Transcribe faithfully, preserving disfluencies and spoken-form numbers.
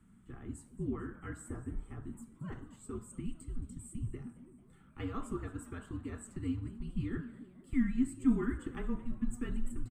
Guys, four are Seven Habits Pledge, so stay tuned to see that. I also have a special guest today with me here, Curious George. I hope you've been spending some time